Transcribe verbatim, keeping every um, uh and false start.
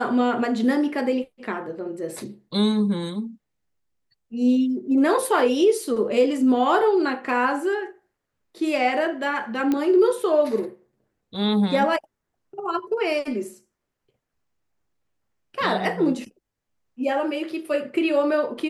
uma, uma dinâmica delicada, vamos dizer assim. Uhum. E, e não só isso, eles moram na casa que era da, da mãe do meu sogro, que Uhum. ela ia falar com eles. Cara, é muito Uhum. difícil. E ela meio que foi, criou meu, que